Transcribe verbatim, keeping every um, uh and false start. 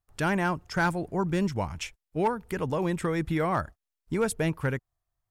dine out, travel, or binge watch, or get a low intro A P R. U S Bank credit